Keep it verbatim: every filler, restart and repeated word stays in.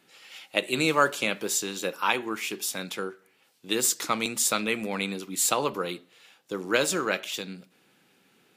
at any of our campuses at iWorship Center this coming Sunday morning as we celebrate the resurrection